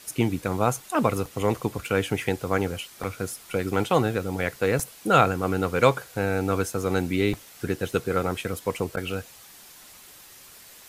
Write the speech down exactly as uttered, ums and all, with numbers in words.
Wszystkim witam Was, a bardzo w porządku po wczorajszym świętowaniu, wiesz, trochę jest człowiek zmęczony, wiadomo jak to jest, no ale mamy nowy rok, e, nowy sezon N B A, który też dopiero nam się rozpoczął, także